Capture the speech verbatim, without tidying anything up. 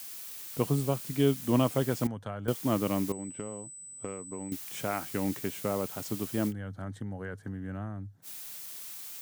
به خصوص وقتی که دو نفر که اصلا متعلق ندارن به اونجا، به اون شهر یا اون کشور و تصادفی هم نیاز همچین موقعیتی میبینن،